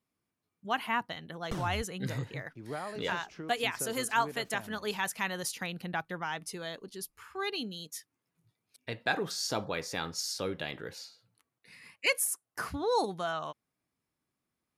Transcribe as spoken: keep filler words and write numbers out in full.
what happened? Like, why is Ingo here? He rallies yeah. his troops but yeah, so his outfit definitely has kind of this train conductor vibe to it, which is pretty neat. A battle subway sounds so dangerous. It's cool, though.